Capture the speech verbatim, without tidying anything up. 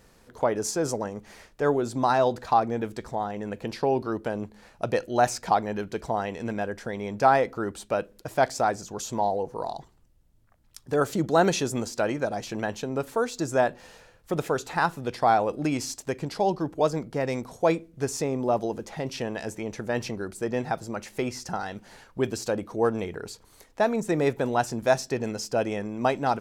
quite as sizzling. There was mild cognitive decline in the control group and a bit less cognitive decline in the Mediterranean diet groups, but effect sizes were small overall. There are a few blemishes in the study that I should mention. The first is that for the first half of the trial at least, the control group wasn't getting quite the same level of attention as the intervention groups. They didn't have as much face time with the study coordinators. That means they may have been less invested in the study and might not have